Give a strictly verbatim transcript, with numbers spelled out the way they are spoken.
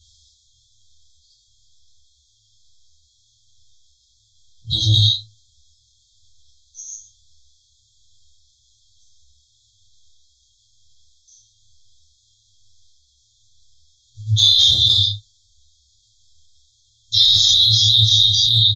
Uhum. Sim, sim, sim, sim.